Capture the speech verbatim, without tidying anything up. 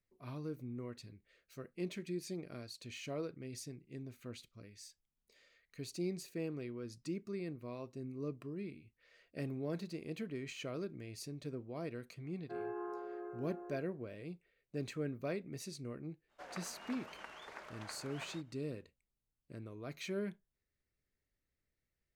Olive Norton, for introducing us to Charlotte Mason in the first place. Christine's family was deeply involved in L'Abri and wanted to introduce Charlotte Mason to the wider community. What better way than to invite Missus Norton to speak? And so she did. And the lecture?